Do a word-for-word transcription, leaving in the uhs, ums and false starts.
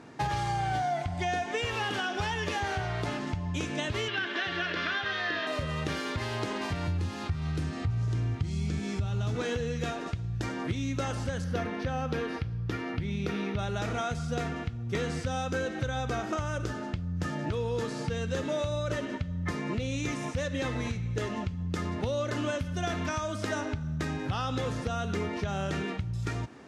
¡Que viva la huelga y que viva César Chávez! ¡Viva la huelga! ¡Viva César Chávez! ¡Viva la raza que sabe trabajar! No se demoren ni se me agüiten, por nuestra causa vamos a luchar.